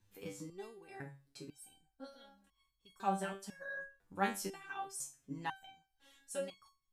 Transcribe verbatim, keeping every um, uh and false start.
but is nowhere to be seen. Uh-oh. He calls out to her, runs through the house, nothing. So Nick